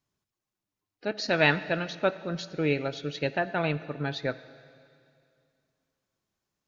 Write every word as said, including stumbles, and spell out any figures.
Tots sabem que no es pot construir la societat de la informació.